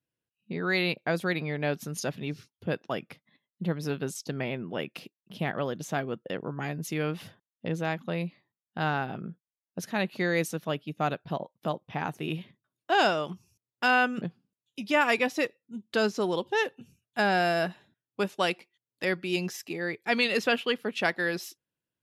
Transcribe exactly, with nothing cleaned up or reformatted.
You're reading. I was reading your notes and stuff, and you put like in terms of its domain, like can't really decide what it reminds you of exactly. Um, I was kind of curious if like you thought it felt felt pathy. Oh, um, yeah, I guess it does a little bit. Uh, with like there being scary. I mean, especially for checkers,